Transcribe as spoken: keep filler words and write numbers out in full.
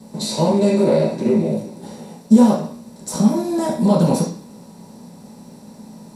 さんねんぐらいやってるもん。いやさんねん、まあでもそ